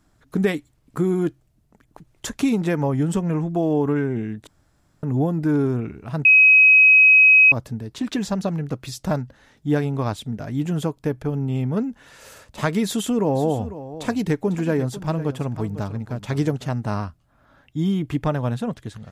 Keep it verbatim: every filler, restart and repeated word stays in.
근데 그 특히 이제 뭐 윤석열 후보를 의원들 한 같은데 칠칠삼삼님도 비슷한 이야기인 것 같습니다. 이준석 대표님은 자기 스스로, 스스로 차기 대권 주자 연습하는 것처럼 보인다. 그러니까 자기 정치한다. 이 비판에 관해서는 어떻게 생각하세요?